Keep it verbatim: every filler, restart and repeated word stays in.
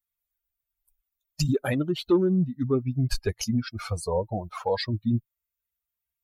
Die Einrichtungen, die überwiegend der klinischen Versorgung und Forschung dienten,